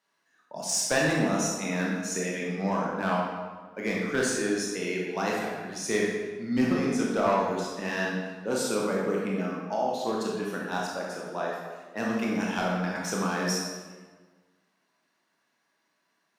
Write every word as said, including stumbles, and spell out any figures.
while spending less and saving more. Now, again, Chris is a life hacker. He saved millions of dollars and does so by breaking down all sorts of different aspects of life and looking at how to maximize